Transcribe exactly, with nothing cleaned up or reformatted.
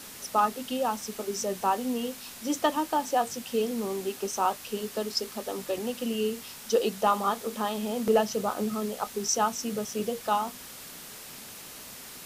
इस पार्टी के आसिफ अली जरदारी ने जिस तरह का सियासी खेल नून लीग के साथ खेलकर उसे ख़त्म करने के लिए जो इक़दामात उठाए हैं, बिलाशुबा उन्होंने अपनी सियासी बसीरत का